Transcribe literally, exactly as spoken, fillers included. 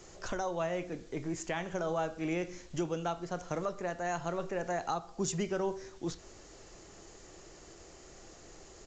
खड़ा हुआ है, एक एक स्टैंड खड़ा हुआ है आपके लिए, जो बंदा आपके साथ हर वक्त रहता है, हर वक्त रहता है, आप कुछ भी करो उस